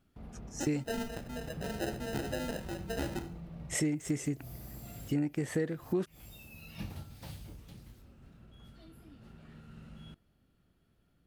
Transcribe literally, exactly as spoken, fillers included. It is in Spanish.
Sí, sí, sí, sí. Tiene que ser justo.